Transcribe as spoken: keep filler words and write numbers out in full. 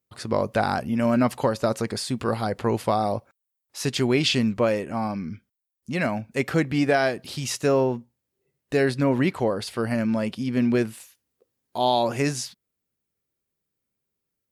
talks about that, you know, and of course that's like a super high profile situation, but, um, you know, it could be that he still, there's no recourse for him, like even with all his